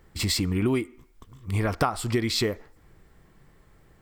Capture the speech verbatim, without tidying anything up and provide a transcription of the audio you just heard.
simili. Lui in realtà suggerisce